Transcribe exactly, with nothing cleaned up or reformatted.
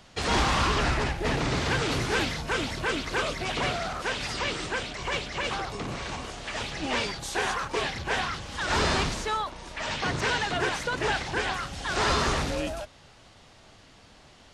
敵将、立花が討ち取った。